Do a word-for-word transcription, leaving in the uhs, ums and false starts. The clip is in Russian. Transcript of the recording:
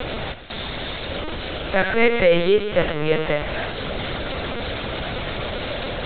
Так это и есть ответы.